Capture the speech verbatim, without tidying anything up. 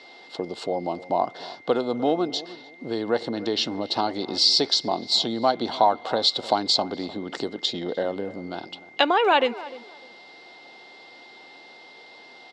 for the four-month mark. But at the moment, the recommendation from ATAGI is six months, so you might be hard-pressed to find somebody who would give it to you earlier than that. Am I right in